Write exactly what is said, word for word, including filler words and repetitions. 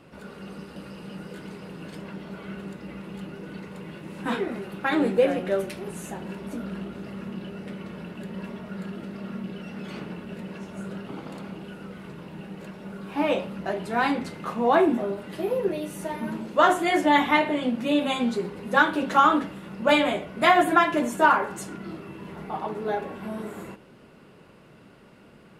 Ah, finally, there we go. Hey, a giant coin. Okay, Lisa. What's next gonna happen in Game Engine? Donkey Kong? Wait a minute, that was the market start of the level.